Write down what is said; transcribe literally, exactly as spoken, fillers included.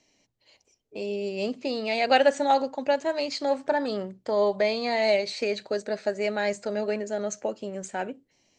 E, enfim, aí agora tá sendo algo completamente novo pra mim. Tô bem, eh, cheia de coisa pra fazer, mas tô me organizando aos pouquinhos, sabe?